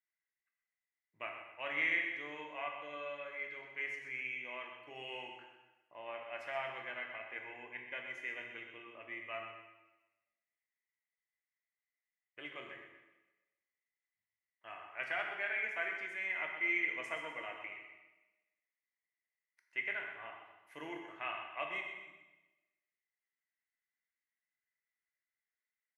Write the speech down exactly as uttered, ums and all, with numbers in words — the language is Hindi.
वाह! और ये जो आप ये जो पेस्ट्री और कोक और अचार वग़ैरह खाते हो, इनका भी सेवन बिल्कुल अभी बंद? बिल्कुल नहीं। हाँ, अचार वग़ैरह ये सारी चीज़ें आपकी वसा को बढ़ाती हैं। ठीक है ना? हाँ, फ्रूट हाँ, अभी